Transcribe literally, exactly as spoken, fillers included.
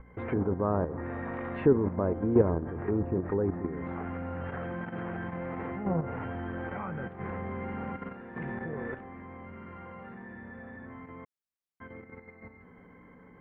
Eastern Divide, chiseled by eons of ancient glaciers. Oh, God, that's good.